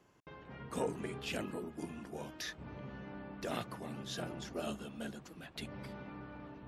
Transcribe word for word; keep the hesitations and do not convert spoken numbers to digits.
Call me General Woundwort. Dark One sounds rather melodramatic.